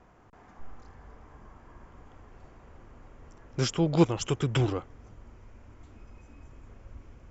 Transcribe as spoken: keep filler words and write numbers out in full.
да что угодно что ты дура